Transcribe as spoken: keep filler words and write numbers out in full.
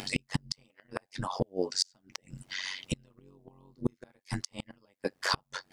a container that can hold something. In the real world, we've got a container like a cup